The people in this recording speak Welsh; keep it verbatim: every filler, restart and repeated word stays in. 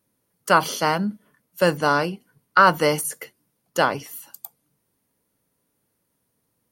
Darllen, fyddai, addysg, daeth.